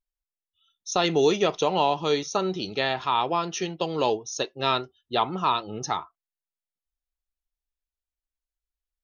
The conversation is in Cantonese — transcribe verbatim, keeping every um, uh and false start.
細妹約咗我去新田嘅下灣村東路食晏飲下午茶。